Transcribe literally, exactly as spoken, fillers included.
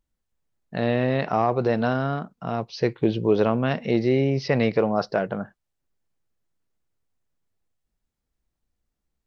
ए, आप देना। आपसे कुछ पूछ रहा हूँ मैं, इजी से नहीं करूंगा स्टार्ट में।